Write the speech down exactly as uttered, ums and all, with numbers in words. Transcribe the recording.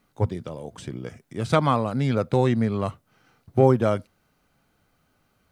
kotitalouksille. Ja samalla niillä toimilla voidaan